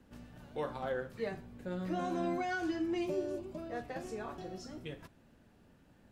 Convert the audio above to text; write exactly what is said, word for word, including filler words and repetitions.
Or higher. Yeah. Come, Come around to me. That, that's the octave, isn't it? Yeah.